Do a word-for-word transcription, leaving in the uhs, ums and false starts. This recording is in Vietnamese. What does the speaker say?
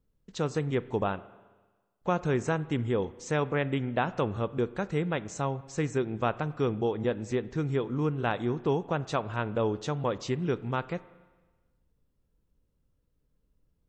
cho doanh nghiệp của bạn. Qua thời gian tìm hiểu, ét e o Branding đã tổng hợp được các thế mạnh sau. Xây dựng và tăng cường bộ nhận diện thương hiệu luôn là yếu tố quan trọng hàng đầu trong mọi chiến lược marketing.